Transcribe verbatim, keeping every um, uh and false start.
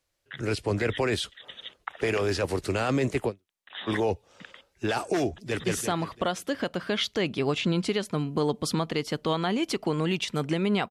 responder por eso. Pero desafortunadamente cuando algo... Из самых простых это хэштеги. Очень интересно было посмотреть эту аналитику, но лично для меня